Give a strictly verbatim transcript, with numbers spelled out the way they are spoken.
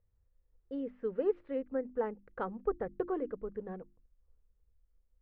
ఈ sewage treatment plant కంపు తట్టుకోలేకపోతున్నాను.